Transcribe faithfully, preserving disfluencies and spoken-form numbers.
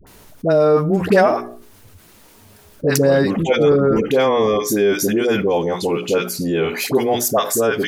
Euh, Bouka. Eh ben, écoute, euh... Bouka, euh, c'est, c'est Lionel Borg hein, sur le chat qui, euh, qui commence par ça, effectivement.